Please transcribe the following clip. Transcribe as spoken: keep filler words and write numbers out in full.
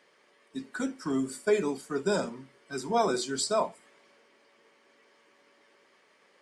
It could prove fatal for them as well as yourself.